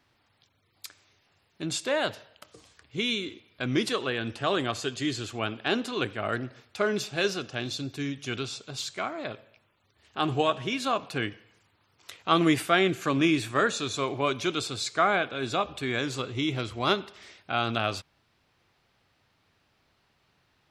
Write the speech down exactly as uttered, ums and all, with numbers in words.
Instead, he immediately, in telling us that Jesus went into the garden, turns his attention to Judas Iscariot and what he's up to. And we find from these verses that what Judas Iscariot is up to is that he has went and has